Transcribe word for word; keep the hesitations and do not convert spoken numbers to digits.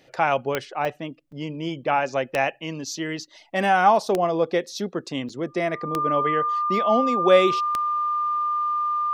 Kyle Busch. I think you need guys like that in the series. And I also want to look at super teams with Danica moving over here. The only way